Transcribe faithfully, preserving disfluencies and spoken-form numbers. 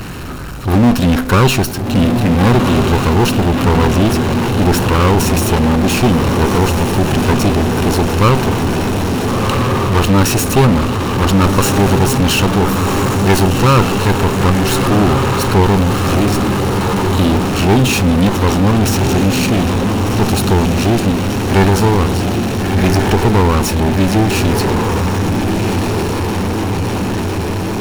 внутренних качеств и энергии для того, чтобы проводить и выстраивать систему обучения. Для того, чтобы вы приходили к результату, важна система, важна последовательность шагов. Результат – это по мужскую сторону жизни. И женщине нет возможности для мужчин эту сторону жизни реализовать в виде преподавателя, в виде учителя.